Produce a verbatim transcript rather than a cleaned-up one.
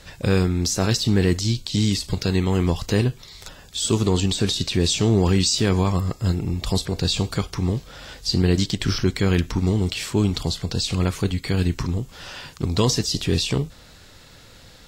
Euh, ça reste une maladie qui spontanément est mortelle, sauf dans une seule situation où on réussit à avoir un, un, une transplantation cœur-poumon. C'est une maladie qui touche le cœur et le poumon, donc il faut une transplantation à la fois du cœur et des poumons. Donc dans cette situation,